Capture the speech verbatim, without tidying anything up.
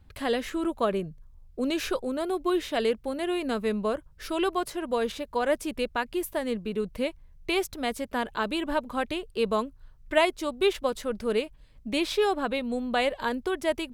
খেলা শুরু করেন। ঊনিশশো ঊননব্বই সালের পনেরোই নভেম্বর ষোলো বছর বয়সে করাচিতে পাকিস্তানের বিরুদ্ধে টেস্ট ম্যাচে তাঁর আবির্ভাব ঘটে এবং প্রায় চব্বিশ বছর ধরে দেশীয়ভাবে মুম্বইয়ের আন্তর্জাতিক